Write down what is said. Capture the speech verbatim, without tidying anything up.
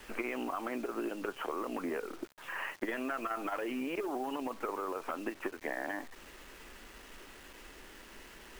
அமைந்தது என்று சொல்ல முடியாது. ஏன்னா நான் நிறைய ஊனமற்றவர்களை சந்திச்சிருக்கேன்.